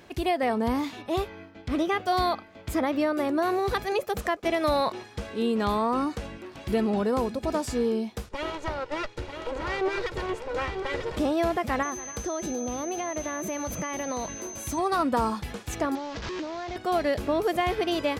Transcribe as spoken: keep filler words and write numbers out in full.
綺麗だよね。え、ありがとう。サラビオの エムワン 毛髪ミスト使ってるの。いいな。でも俺は男だし。大丈夫。エムワン 毛髪ミストは男女兼用だから頭皮に悩みがある男性も使えるの。そうなんだ。しかもノンアルコール、防腐剤フリーで